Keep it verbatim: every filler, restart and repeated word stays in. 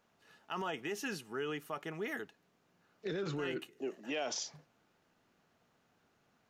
I'm like, this is really fucking weird. It is weird. Like, yes.